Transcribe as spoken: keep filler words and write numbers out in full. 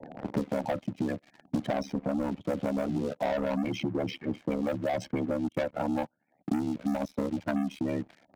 اتاقات که متاسفانه افتادالای آرامشی داشت، استقلال دست پیدا میکرد، اما این مسائل همیشه